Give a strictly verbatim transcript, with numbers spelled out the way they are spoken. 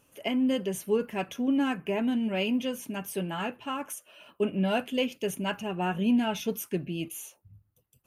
Ende des Vulkathuna-Gammon-Ranges-Nationalparks und nördlich des Natawarina-Schutzgebiets.